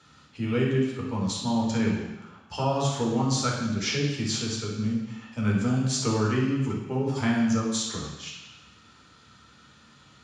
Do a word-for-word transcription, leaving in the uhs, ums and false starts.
He laid it upon a small table, paused for one second to shake his fist at me, and advanced toward Eve with both hands outstretched.